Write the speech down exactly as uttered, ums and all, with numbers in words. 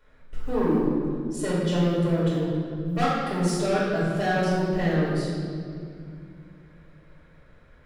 Hmm, said John Thornton. Buck can start a thousand pounds.